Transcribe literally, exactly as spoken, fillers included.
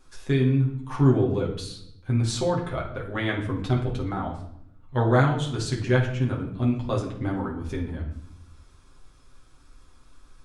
Thin, cruel lips, and the sword cut that ran from temple to mouth aroused the suggestion of an unpleasant memory within him.